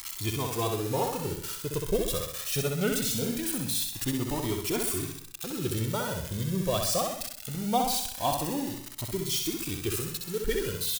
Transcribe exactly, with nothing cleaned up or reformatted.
Is it not rather remarkable that the porter should have noticed no difference between the body of Geoffrey and the living man whom he knew by sight, and who must, after all, have been distinctly different in appearance?